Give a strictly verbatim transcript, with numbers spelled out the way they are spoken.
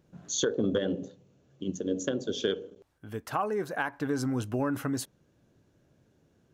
circumvent internet censorship. Vitaliyev's activism was born from his